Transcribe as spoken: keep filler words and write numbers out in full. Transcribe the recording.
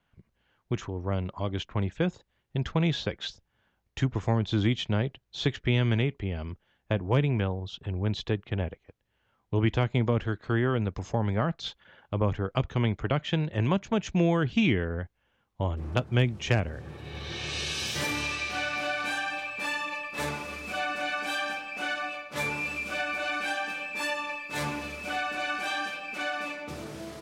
which will run August twenty-fifth and twenty-sixth. Two performances each night, six p.m. and eight p.m. at Whiting Mills in Winsted, Connecticut. We'll be talking about her career in the performing arts, about her upcoming production, and much, much more here on Nutmeg Chatter.